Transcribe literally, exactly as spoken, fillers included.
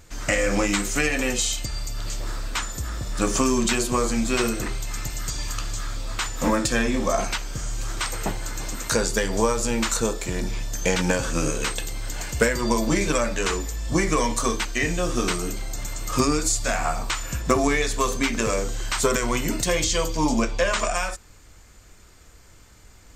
And when you finish, the food just wasn't good. I'm gonna tell you why. Cause they wasn't cooking in the hood. Baby, what we gonna do, we gonna cook in the hood, hood style, the way it's supposed to be done, so that when you taste your food, whatever I